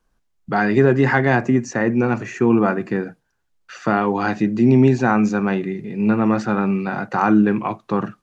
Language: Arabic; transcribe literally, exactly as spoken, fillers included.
بعد كده دي حاجة هتيجي تساعدني أنا في الشغل بعد كده. ف وهتديني ميزة عن زمايلي إن أنا مثلا أتعلم أكتر.